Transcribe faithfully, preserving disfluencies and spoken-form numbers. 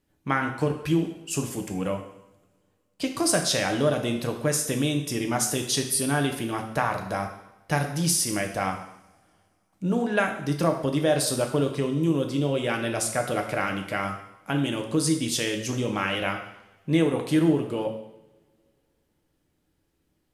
ma ancor più sul futuro. Che cosa c'è allora dentro queste menti rimaste eccezionali fino a tarda, tardissima età? Nulla di troppo diverso da quello che ognuno di noi ha nella scatola cranica, almeno così dice Giulio Maira, neurochirurgo